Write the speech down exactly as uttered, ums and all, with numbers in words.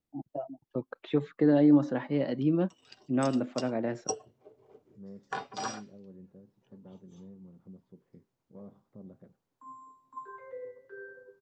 فك شوف كده أي مسرحية قديمة نقعد نتفرج عليها سوا. ماشي، اختار لي الأول. أنت بتحب عادل إمام ولا محمد صبحي؟ وأختار لك أنا.